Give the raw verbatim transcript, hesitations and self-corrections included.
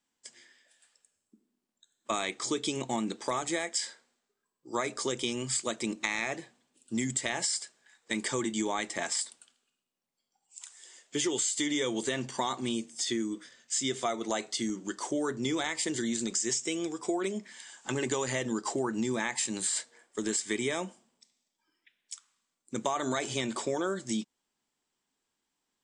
by clicking on the project, right-clicking, selecting Add, New Test, then Coded U I Test. Visual Studio will then prompt me to see if I would like to record new actions or use an existing recording. I'm going to go ahead and record new actions for this video. In the bottom right-hand corner, the